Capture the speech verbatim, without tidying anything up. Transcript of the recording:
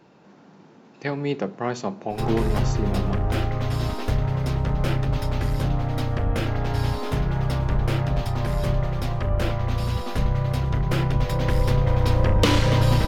Tell me the price of Punggol Nasi Lemak.